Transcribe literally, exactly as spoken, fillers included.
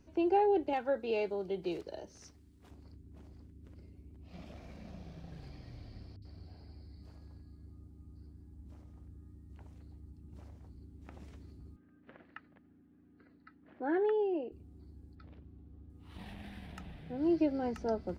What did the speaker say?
I think I would never be able to do this. Let me... Let me give myself a